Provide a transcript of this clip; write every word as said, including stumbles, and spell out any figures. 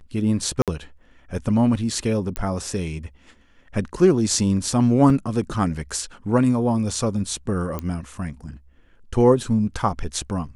Gideon Spilett, at the moment he scaled the palisade, had clearly seen some one of the convicts running along the southern spur of Mount Franklin, towards whom Top had sprung.